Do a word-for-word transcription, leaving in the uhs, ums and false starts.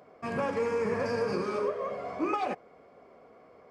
लगे